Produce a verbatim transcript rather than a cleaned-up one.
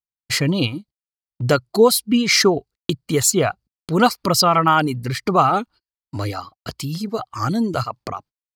शने the Cosby show इत्यस्य पुनःप्रसारणानि दृष्ट्वा मया अतीव आनन्दः प्राप्तः।